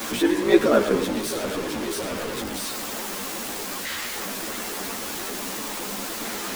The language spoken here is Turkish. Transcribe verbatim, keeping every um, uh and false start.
İşte bizim yakın arkadaşımız. arkadaşımız.